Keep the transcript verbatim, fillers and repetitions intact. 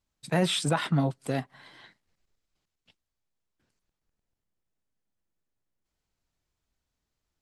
مفيهاش زحمة وبتاع.